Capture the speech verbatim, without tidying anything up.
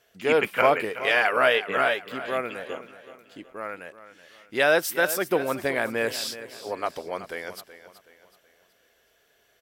Good, fuck it. Yeah, right, yeah, right. Keep right. running it. Keep running it. Yeah, that's that's, yeah, that's like the that's one like thing I miss. miss. Well, not the one thing. That's